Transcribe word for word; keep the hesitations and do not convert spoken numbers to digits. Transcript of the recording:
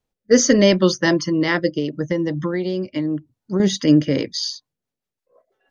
This enables them to navigate within the breeding and roosting caves.